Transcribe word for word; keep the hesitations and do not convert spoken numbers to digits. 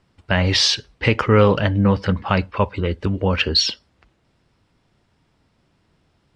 Bass, pickerel and northern pike populate the waters.